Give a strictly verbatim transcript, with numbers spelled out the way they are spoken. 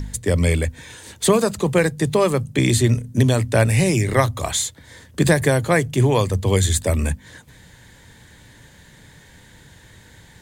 meille. Soitatko Pertti toivebiisin nimeltään Hei rakas? Pitäkää kaikki huolta toisistanne.